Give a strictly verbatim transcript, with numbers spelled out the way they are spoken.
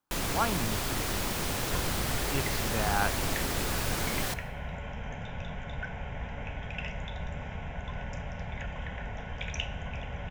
Why it's that